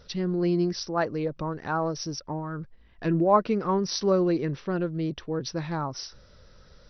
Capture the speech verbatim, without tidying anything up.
Tim leaning slightly upon Alice's arm and walking on slowly in front of me towards the house.